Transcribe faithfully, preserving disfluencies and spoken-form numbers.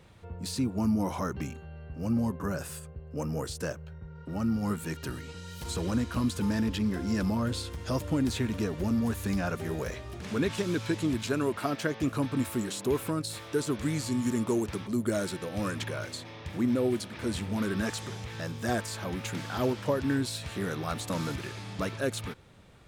You see, one more heartbeat, one more breath, one more step, one more victory. So when it comes to managing your E M Rs, HealthPoint is here to get one more thing out of your way. When it came to picking a general contracting company for your storefronts, there's a reason you didn't go with the blue guys or the orange guys. We know it's because you wanted an expert, and that's how we treat our partners here at Limestone Limited, like expert.